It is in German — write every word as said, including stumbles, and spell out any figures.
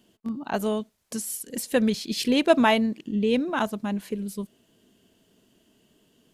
Also das ist für mich, ich lebe mein Leben, also meine Philosophie